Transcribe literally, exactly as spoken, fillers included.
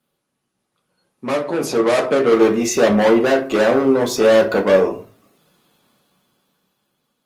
Malcolm se va pero le dice a Moira que aún no se ha acabado.